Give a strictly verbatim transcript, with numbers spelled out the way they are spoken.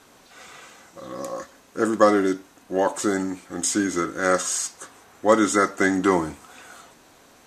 Uh, everybody that walks in and sees it asks, what is that thing doing?